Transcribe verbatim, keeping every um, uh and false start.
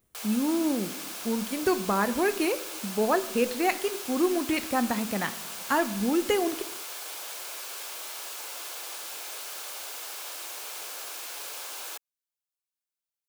U ᱩᱱᱠᱤᱱ ᱫᱚ ᱵᱟᱨ ᱦᱚᱲ ᱜᱮ ᱵᱚᱞ ᱦᱮᱰ ᱨᱮᱭᱟᱜ ᱠᱤᱱ ᱠᱩᱨᱩᱢᱩᱴᱩᱭᱮᱫ ᱠᱟᱱ ᱛᱟᱦᱮᱸ ᱠᱟᱱᱟ ᱟᱨ ᱵᱷᱩᱞᱛᱮ ᱩᱱᱠᱤᱱ